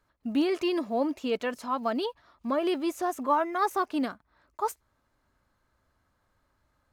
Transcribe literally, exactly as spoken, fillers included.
Built in home theatre छ भनी मैले विश्वास गर्न सकिनँ। कस्तो